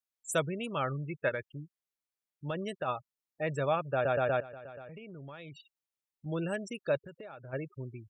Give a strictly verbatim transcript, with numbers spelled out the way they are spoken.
सभिनी माण्हुनि जी तरक़ी, मञता ऐं जवाबदारी नुमाइश मुल्हनि जी कथ ते आधारित हूंदी।